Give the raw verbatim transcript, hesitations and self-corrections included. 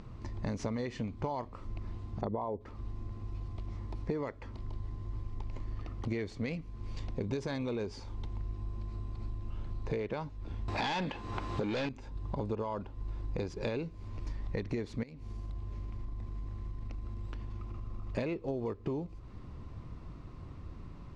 and summation torque about pivot gives me, if this angle is theta and the length of the rod is L, it gives me L over two